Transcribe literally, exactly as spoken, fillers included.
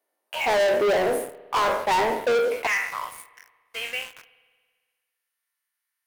Caribbeans are benthic animals living